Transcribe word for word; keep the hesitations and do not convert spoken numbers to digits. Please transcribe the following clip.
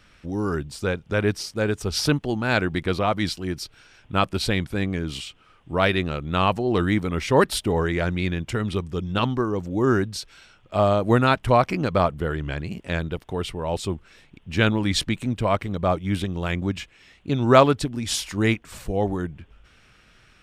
words, that, that it's that it's a simple matter, because obviously it's not the same thing as writing a novel or even a short story. I mean, in terms of the number of words, uh, we're not talking about very many. And, of course, we're also, generally speaking, talking about using language in relatively straightforward